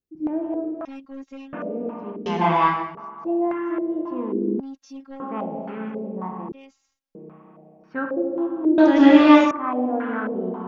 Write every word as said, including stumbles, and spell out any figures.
対抗戦からしちがつにじゅうににち午前じゅうじまでです。食品の取り扱い及び